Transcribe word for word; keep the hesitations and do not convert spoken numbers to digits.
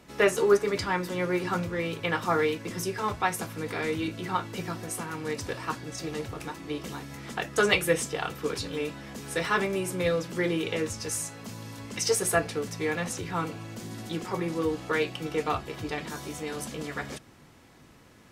There's always going to be times when you're really hungry in a hurry because you can't buy stuff on the go, you, you can't pick up a sandwich that happens to be no FODMAP vegan, like, that doesn't exist yet unfortunately. So having these meals really is just, it's just essential, to be honest. You can't, you probably will break and give up if you don't have these meals in your repertoire.